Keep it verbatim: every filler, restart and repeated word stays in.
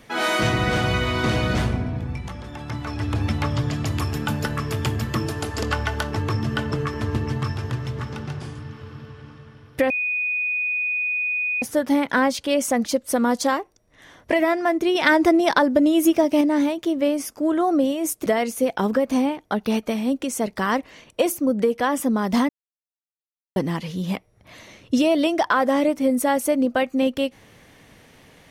प्रस्तुत हैं आज के संक्षिप्त समाचार। प्रधानमंत्री एंथनी अल्बनीजी का कहना है कि वे स्कूलों में इस डर से अवगत हैं और कहते हैं कि सरकार इस मुद्दे का समाधान बना रही है। ये लिंग आधारित हिंसा से निपटने के